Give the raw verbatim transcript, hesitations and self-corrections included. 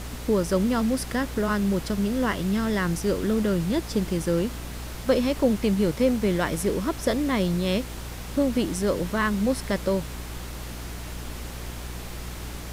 của giống nho Muscat Blanc, một trong những loại nho làm rượu lâu đời nhất trên thế giới. Vậy hãy cùng tìm hiểu thêm về loại rượu hấp dẫn này nhé. Hương vị rượu vang Moscato.